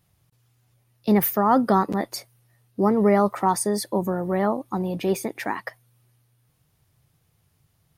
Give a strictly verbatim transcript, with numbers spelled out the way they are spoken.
In a frog gauntlet, one rail crosses over a rail on the adjacent track.